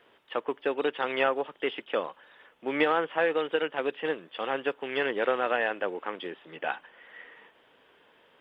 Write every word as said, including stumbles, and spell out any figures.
적극적으로 장려하고 확대시켜 문명한 사회 건설을 다그치는 전환적 국면을 열어나가야 한다고 강조했습니다.